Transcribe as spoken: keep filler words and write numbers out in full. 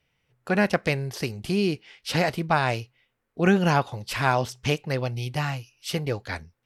ก็น่าจะเป็นสิ่งที่ใช้อธิบายเรื่องราวของชาร์ลส์เพกในวันนี้ได้เช่นเดียวกัน